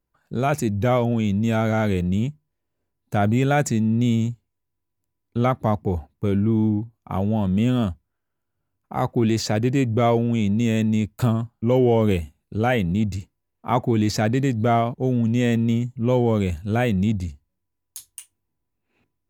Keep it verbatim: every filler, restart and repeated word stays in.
láti dá ohun ìní ara rẹ̀ ní tàbí láti ní i lápapọ̀ pẹ̀lú àwọn mìíràn. A kò lè ṣàdédé gba ohun ìní ẹni kan lọ́wọ́ rẹ̀ láì nídìí. A kò lè ṣàdédé gba ohun ìní ẹni lọ́wọ́ rẹ̀ láì nídìí.